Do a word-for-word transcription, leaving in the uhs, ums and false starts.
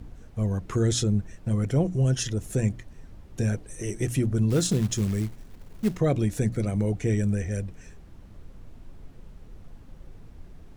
or a person. Now, I don't want you to think that if you've been listening to me, you probably think that I'm okay in the head.